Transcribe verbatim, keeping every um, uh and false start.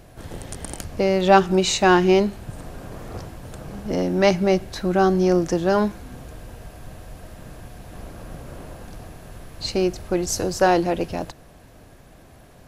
e, Rahmi Şahin, e, Mehmet Turan Yıldırım, Şehit Polis Özel Harekat